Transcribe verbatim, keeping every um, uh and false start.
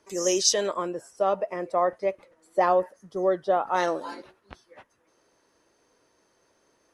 Population on the sub-Antarctic South Georgia Island.